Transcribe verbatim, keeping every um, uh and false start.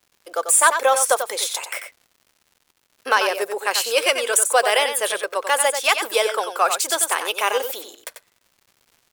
Go psa prosto w pyszczek. Maja wybucha śmiechem i rozkłada ręce, żeby pokazać, jak wielką kość dostanie Karl Filip.